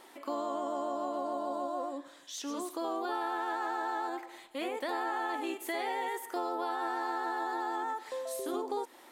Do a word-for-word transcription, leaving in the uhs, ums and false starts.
suzkoak eta hitzezkoak, zuku